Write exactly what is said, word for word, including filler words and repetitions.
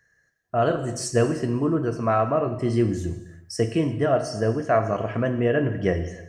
Ɣriɣ di tesdawit n Mulud At Mɛemmer n Tizi Wezzu, sakin ddiɣ ɣer tesdawit Ɛebderreḥman Mira n Bgayet.